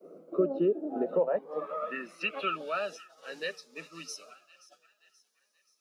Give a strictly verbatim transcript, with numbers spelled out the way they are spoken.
Côtier, mais correct. Des ételoises, un net m'éblouissant.